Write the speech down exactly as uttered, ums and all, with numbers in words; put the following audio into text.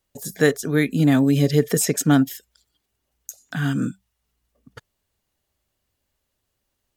that we're, you know, we had hit the six month um,